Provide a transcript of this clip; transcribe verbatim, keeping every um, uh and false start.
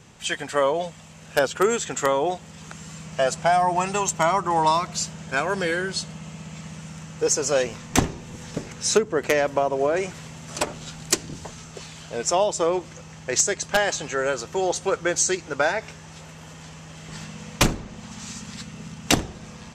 Traction control, has cruise control, has power windows, power door locks, power mirrors. This is a super cab, by the way, and it's also a six passenger. It has a full split bench seat in the back.